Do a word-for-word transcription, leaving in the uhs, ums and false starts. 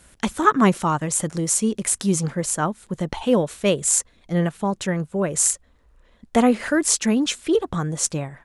"I thought my father," said Lucy, excusing herself with a pale face and in a faltering voice, "that I heard strange feet upon the stair."